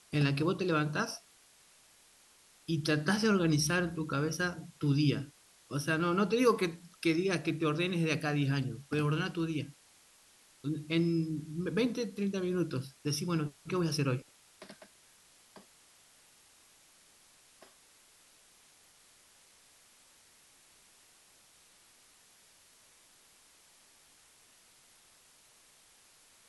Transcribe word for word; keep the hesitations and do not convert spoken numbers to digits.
en la que vos te levantás y tratás de organizar en tu cabeza tu día. O sea, no, no te digo que, que digas que te ordenes de acá a diez años, pero ordena tu día. En veinte, treinta minutos, decís, bueno, ¿qué voy a hacer hoy?